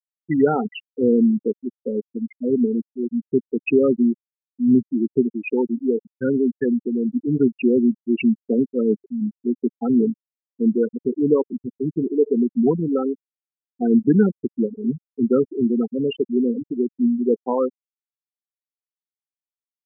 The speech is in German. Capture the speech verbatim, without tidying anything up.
Ja, ähm, das ist halt zum Teil meines Lebens Fifth Jersey, nicht diese typische Show, die ihr aus dem Fernsehen kennt, sondern die Insel Jersey zwischen Frankreich und Großbritannien. Und der hat der Urlaub und verbringt den Urlaub damit monatelang ein Dinner zu planen und das in seiner Heimatstadt Jena umzusetzen, wie der Paul